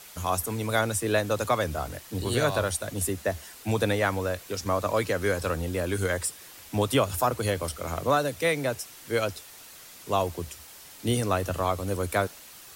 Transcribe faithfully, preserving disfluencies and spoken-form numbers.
haastunut, niin mä käyn silleen tuota kaventaa ne niin vyöheterosta, niin sitten muuten ne jää mulle, jos mä otan oikean vyöheteron, niin liian lyhyeksi. Mutta joo, farkkuihin ei koskaan rahaa. Mä laitan kengät, vyöt, laukut, niihin laitan raakon, ne voi käyttää